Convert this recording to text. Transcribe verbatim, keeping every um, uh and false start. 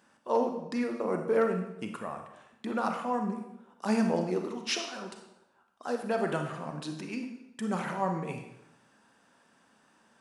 "Oh, dear Lord Baron," he cried, "do not harm me. I am only a little child. I have never done harm to thee. Do not harm me."